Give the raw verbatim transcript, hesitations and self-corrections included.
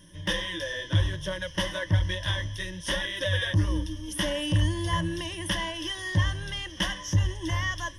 Now you trying to prove that I be acting shady. You say you love me, say you love me, but you never